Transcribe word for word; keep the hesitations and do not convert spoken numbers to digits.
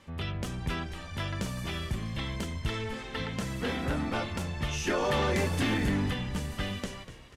Remember, sure you do.